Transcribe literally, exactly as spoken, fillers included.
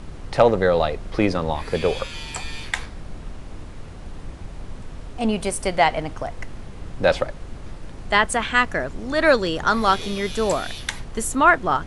Tell the Vari-Lite, please unlock the door. And you just did that in a click. That's right. That's a hacker literally unlocking your door. The smart lock